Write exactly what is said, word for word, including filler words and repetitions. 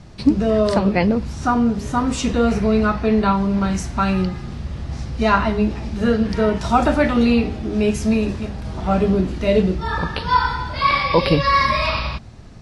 the some kind of some some shitters going up and down my spine. Yeah, I mean the the thought of it only makes me horrible, terrible. Okay. Okay.